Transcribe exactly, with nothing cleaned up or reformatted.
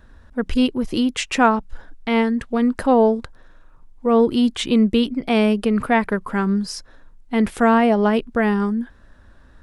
Repeat with each chop, and, when cold, roll each in beaten egg and cracker crumbs, and fry a light brown.